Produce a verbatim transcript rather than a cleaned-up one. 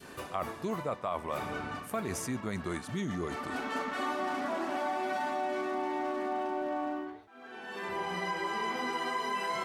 Arthur da Távora, falecido em dois mil e oito.